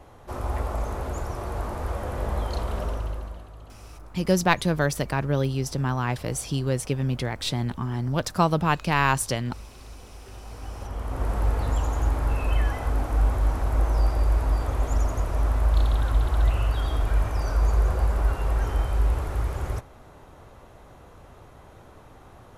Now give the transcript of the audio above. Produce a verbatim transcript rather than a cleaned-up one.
It goes back to a verse that God really used in my life as he was giving me direction on what to call the podcast. And